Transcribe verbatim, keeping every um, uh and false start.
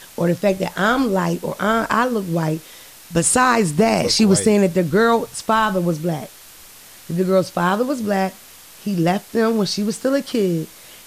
or the fact that I'm light or I, I look white. Besides that, look she was white. saying that the girl's father was black. The girl's father was black. He left them when she was still a kid.